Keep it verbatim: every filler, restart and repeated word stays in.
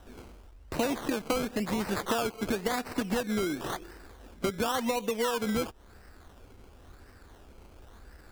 Place your faith in Jesus Christ, because that's the good news. But God loved the world in this